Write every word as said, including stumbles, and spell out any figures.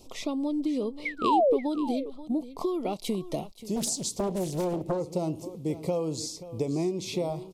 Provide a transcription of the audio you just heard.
সম্বন্ধীয় এই প্রবন্ধের মুখ্য রচয়িতা। This study is very important because dementia